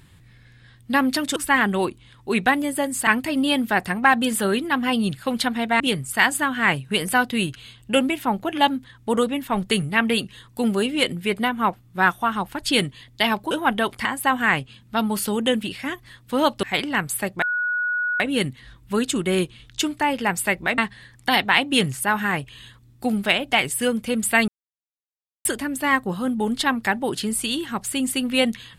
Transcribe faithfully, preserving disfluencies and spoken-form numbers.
Nằm trong trụ sở Hà Nội, Ủy ban Nhân dân Sáng Thanh niên và Tháng ba Biên giới năm hai nghìn không trăm hai mươi ba biển xã Giao Hải, huyện Giao Thủy, Đồn biên phòng Quất Lâm, Bộ đội biên phòng tỉnh Nam Định cùng với Viện Việt Nam học và Khoa học Phát triển, Đại học Quốc hoạt động thả Giao Hải và một số đơn vị khác phối hợp tổ hãy làm sạch bãi, bãi biển với chủ đề chung tay làm sạch bãi tại bãi biển Giao Hải, cùng vẽ đại dương thêm xanh. Sự tham gia của hơn bốn trăm cán bộ chiến sĩ, học sinh, sinh viên,